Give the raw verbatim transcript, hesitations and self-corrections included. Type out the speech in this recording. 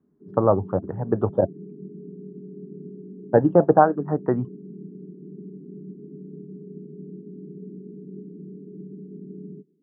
بيطلّع دخان، بيحب الدخان. فدي كانت بتعالج الحتّة دي.